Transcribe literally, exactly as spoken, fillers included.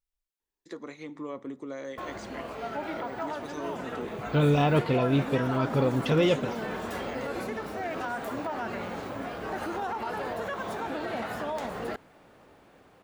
Por ejemplo, la película de X-Men. Claro que la vi, pero no me acuerdo mucho de ella, pero...